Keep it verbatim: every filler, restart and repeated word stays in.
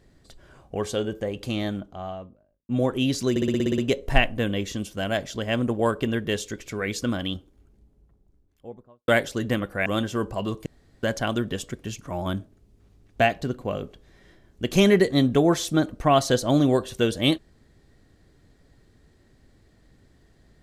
or so that they can uh, more easily get PAC donations without actually having to work in their districts to raise the money, or because they're actually Democrat, run as a Republican. That's how their district is drawn. Back to the quote. The candidate endorsement process only works if those